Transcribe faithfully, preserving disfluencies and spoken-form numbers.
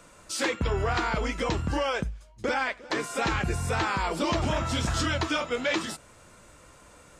Shake the ride, we go front, back, and side to side. Some punches tripped up and made you